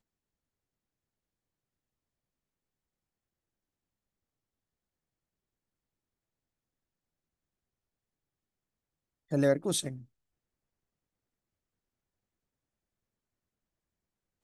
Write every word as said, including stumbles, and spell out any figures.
El Leverkusen.